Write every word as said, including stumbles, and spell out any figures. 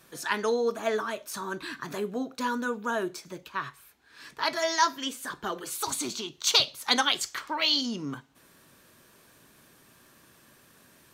and all their lights on, and they walked down the road to the cafe. They had a lovely supper with sausages, chips and ice cream.